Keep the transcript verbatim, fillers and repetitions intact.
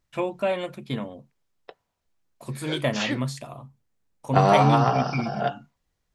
紹介の時のコツみたいなのありました？このタイミングで行くみたいあな。